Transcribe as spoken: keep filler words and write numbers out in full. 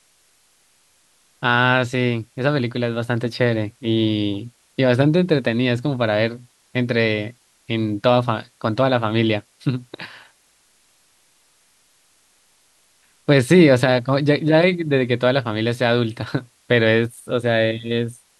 Ah, sí, esa película es bastante chévere y, y bastante entretenida, es como para ver entre en toda fa- con toda la familia. Pues sí, o sea, como ya, ya de- desde que toda la familia sea adulta, pero es, o sea, es